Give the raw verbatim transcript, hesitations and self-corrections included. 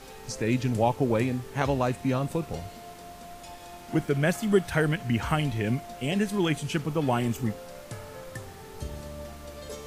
the stage and walk away and have a life beyond football. With the Messi retirement behind him and his relationship with the Lions re